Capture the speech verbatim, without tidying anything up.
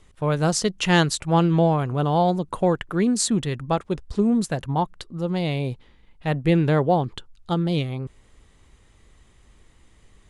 For thus it chanced one morn, when all the court, green-suited, but with plumes that mocked the May, had been their wont a Maying.